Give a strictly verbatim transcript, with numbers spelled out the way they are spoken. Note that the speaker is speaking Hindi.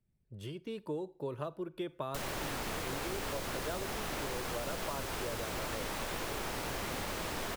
जीती को कोल्हापुर के पास और सजावटी पुलों द्वारा पार किया जाता है।